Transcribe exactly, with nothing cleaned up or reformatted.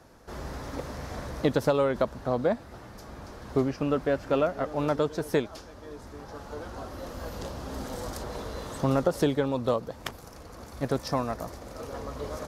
এটা সালোয়ারের কাপড়টা হবে খুবই সুন্দর পেঁয়াজ কালার, আর ওড়নাটা হচ্ছে সিল্ক, ওড়নাটা সিল্কের মধ্যে হবে। এটা হচ্ছে ওড়নাটা।